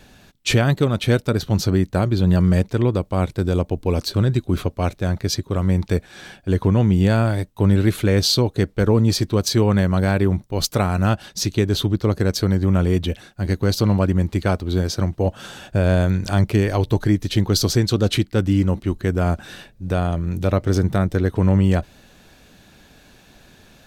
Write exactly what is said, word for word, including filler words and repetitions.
C'è anche una certa responsabilità, bisogna ammetterlo, da parte della popolazione, di cui fa parte anche sicuramente l'economia, con il riflesso che per ogni situazione magari un po' strana si chiede subito la creazione di una legge. Anche questo non va dimenticato, bisogna essere un po' eh, anche autocritici in questo senso, da cittadino più che da, da, da rappresentante dell'economia.